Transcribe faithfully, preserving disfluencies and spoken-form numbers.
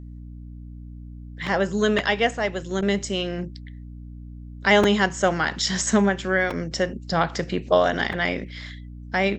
I was limit. I guess I was limiting. I only had so much, so much room to talk to people, and I, and I, I